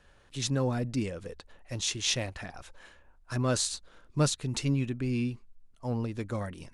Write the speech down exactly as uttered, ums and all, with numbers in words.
She's no idea of it, and she shan't have. I must must continue to be only the guardian.